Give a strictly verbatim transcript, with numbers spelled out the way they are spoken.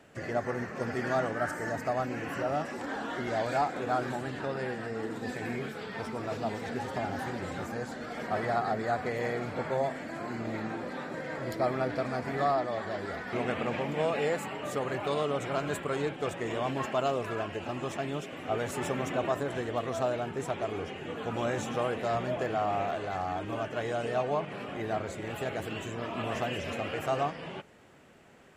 Siquiera por continuar obras que ya estaban iniciadas y ahora era el momento de, de, de seguir pues, con las labores que se estaban haciendo. Entonces había, había que un poco mmm, buscar una alternativa a lo que había. Lo que propongo es, sobre todo los grandes proyectos que llevamos parados durante tantos años, a ver si somos capaces de llevarlos adelante y sacarlos, como es sobre todo la, la nueva traída de agua y la residencia que hace muchísimos años está empezada.